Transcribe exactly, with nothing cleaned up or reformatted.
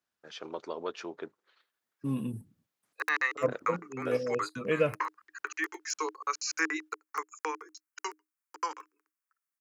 عشان ما اتلخبطش وكده. إمم، إمم. طب قُل لي اسمه إيه ده؟